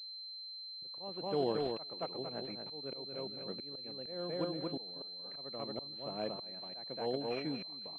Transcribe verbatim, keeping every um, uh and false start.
The closet door stuck a little as he pulled it open, revealing a bare wooden floor covered on one side by a stack of old shoe boxes.